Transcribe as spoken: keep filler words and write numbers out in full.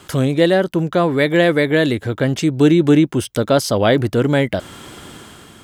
थंय गेल्यार तुमकां वेगळ्या वेगळ्या लेखकांचीं बरीं बरीं पुस्तकां सवाय भितर मेळटात.